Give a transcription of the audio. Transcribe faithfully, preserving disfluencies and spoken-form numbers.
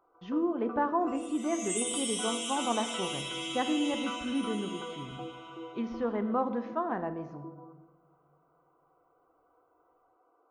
jour, les parents décidèrent de laisser les enfants dans la forêt, car il n'y avait plus de nourriture. Ils seraient morts de faim à la maison.